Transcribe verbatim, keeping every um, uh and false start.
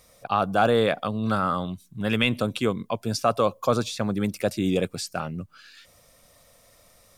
a dare una, un elemento. Anch'io ho pensato a cosa ci siamo dimenticati di dire quest'anno.